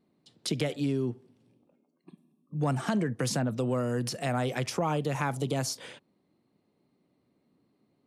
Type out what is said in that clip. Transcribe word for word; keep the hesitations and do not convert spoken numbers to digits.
to get you one hundred percent of the words, and I, I try to have the guests